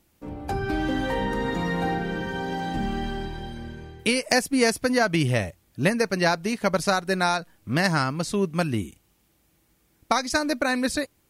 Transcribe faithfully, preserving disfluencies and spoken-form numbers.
ਇਹ S B S Punjabi ਹੈ। ਲਹਿੰਦੇ ਪੰਜਾਬ ਦੀ ਖਬਰਸਾਰ ਦੇ ਨਾਲ ਮੈਂ ਹਾਂ ਮਸੂਦ ਮੱਲੀ। ਪਾਕਿਸਤਾਨ ਦੇ ਪ੍ਰਾਈਮ ਮਿਨਿਸਟਰ